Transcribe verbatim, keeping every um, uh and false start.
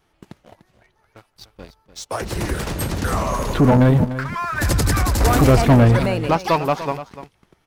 Spike here. No. Too long A. Too last long A. Last long, last long, last long.